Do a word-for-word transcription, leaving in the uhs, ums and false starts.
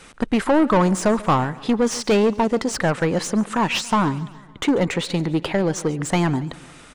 But before going so far, he was stayed by the discovery of some fresh sign, too interesting to be carelessly examined.